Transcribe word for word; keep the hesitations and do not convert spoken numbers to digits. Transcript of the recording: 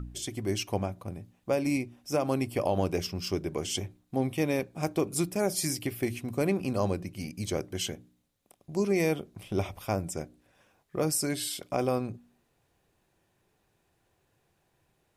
باشه که بهش کمک کنه، ولی زمانی که آمادهشون شده باشه. ممکنه حتی زودتر از چیزی که فکر میکنیم این آمادگی ایجاد بشه. برویر لبخند زد. راستش الان